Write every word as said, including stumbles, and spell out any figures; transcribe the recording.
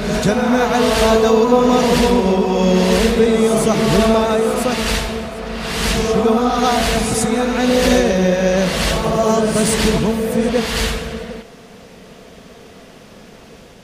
جمع القادة ومرفوض يصح وما يصح شلون حسين عليه بس كلهم في له